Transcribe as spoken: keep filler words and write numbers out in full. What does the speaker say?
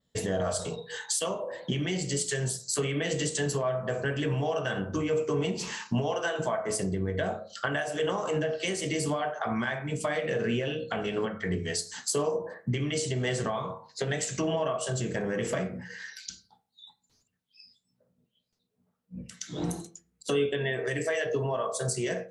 they are asking. So image distance, so image distance was definitely more than two F two means more than forty centimeter. And as we know, in that case, it is what a magnified real and inverted image. So diminished image wrong. So next two more options you can verify. So you can verify the two more options here.